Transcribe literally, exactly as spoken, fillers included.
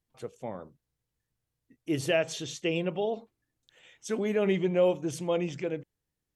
to farm. Is that sustainable? So we don't even know if this money's going to